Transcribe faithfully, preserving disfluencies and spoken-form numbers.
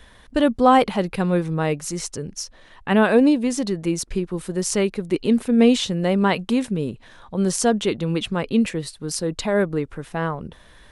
But a blight had come over my existence, and I only visited these people for the sake of the information they might give me on the subject in which my interest was so terribly profound.